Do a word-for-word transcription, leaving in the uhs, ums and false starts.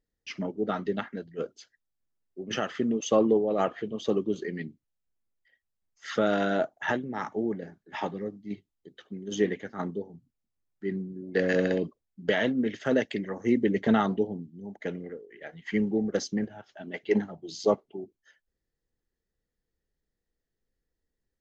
مش موجود عندنا احنا دلوقتي، ومش عارفين نوصل له ولا عارفين نوصل لجزء منه. فهل معقولة الحضارات دي التكنولوجيا اللي كانت عندهم بعلم الفلك الرهيب اللي كان عندهم، انهم كانوا يعني في نجوم راسمينها في اماكنها بالظبط،